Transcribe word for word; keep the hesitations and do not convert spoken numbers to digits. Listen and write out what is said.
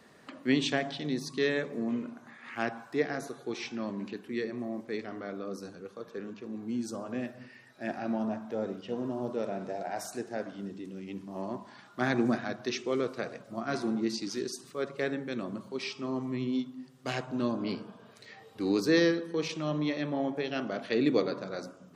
و این شکی نیست که اون حدی از خوشنامی که توی امام پیغمبر لازمه، به خاطر اینکه اون میزان امانت داری که اونها دارن در اصل تبیین دین و اینها معلومه حدش بالاتره. ما از اون یه چیزی استفاده کردیم به نام خوشنامی بدنامی. دوز خوشنامی امام پیغمبر خیلی بالاتر از